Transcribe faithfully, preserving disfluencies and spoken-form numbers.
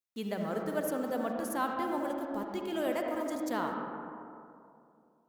இந்த மருத்துவர் சொன்னதை மட்டும் சாப்பிட்டு உங்களுக்கு பத்து கிலோ எடை குறைஞ்சிருச்சா?